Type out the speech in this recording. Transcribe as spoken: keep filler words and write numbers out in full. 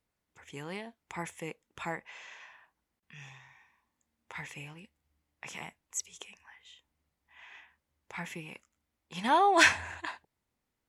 Parphilia? Parfait, part, Parphilia? I can't speak English. Parfait, you know?